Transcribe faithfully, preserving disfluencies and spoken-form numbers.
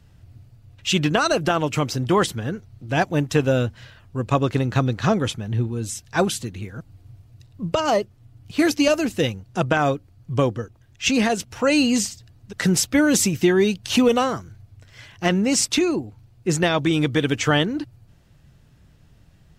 She did not have Donald Trump's endorsement. That went to the Republican incumbent congressman who was ousted here. But here's the other thing about Boebert. She has praised the conspiracy theory QAnon. And this, too, is now being a bit of a trend.